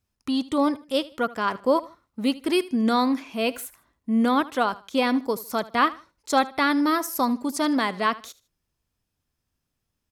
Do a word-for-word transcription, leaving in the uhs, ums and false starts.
Piton एक प्रकारको विकृत नङ हेक्स, नट र क्यामको सट्टा चट्टानमा सङ्कुचनमा राखिएको छ।